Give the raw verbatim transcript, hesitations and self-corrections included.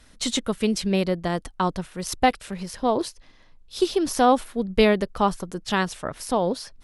Chichikov intimated that, out of respect for his host, he himself would bear the cost of the transfer of souls,